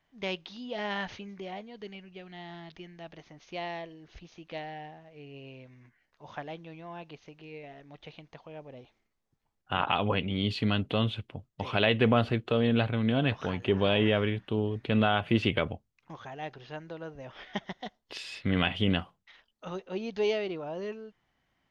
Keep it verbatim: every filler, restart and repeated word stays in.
De aquí a fin de año tener ya una tienda presencial, física, eh, ojalá en Ñuñoa, que sé que eh, mucha gente juega por ahí. Ah, buenísima entonces, pues. Sí, Ojalá y te puedan salir todo bien las reuniones, pues, y que ojalá, podáis abrir tu tienda física, pues. ojalá, cruzando los dedos. Me imagino. O- Oye, ¿tú has averiguado del